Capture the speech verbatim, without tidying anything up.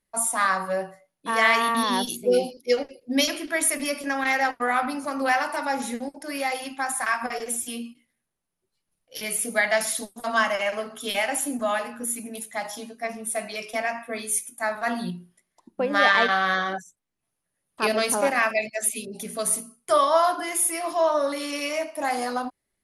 passava. E ah, aí eu, eu meio que percebia que não era a Robin quando ela estava junto, e aí passava esse, esse guarda-chuva amarelo que era simbólico, significativo, que a gente sabia que era a Tracy que estava ali. Pois Mas é, aí... eu não esperava ainda assim que fosse todo esse rolê para ela